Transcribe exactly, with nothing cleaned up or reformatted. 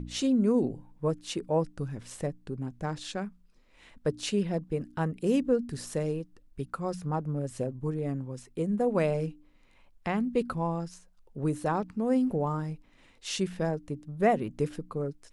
She knew what she ought to have said to Natasha, but she had been unable to say it because Mademoiselle Bourienne was in the way, and because, without knowing why, she felt it very difficult